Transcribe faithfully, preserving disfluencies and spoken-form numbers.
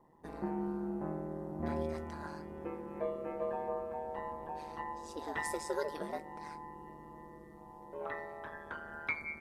ありがとう。幸せそうに笑った。